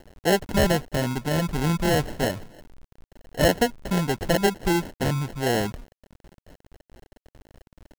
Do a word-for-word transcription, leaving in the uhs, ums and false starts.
This medicine began to wrinkle his face. Effort turned a troubled face on his words.